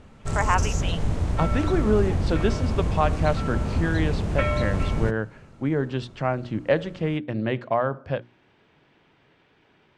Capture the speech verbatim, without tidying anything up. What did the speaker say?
for having me. I think we really, so this is the podcast for curious pet parents, where we are just trying to educate and make our pet